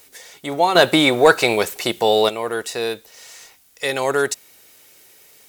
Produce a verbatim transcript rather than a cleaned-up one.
You want to be working with people in order to, in order to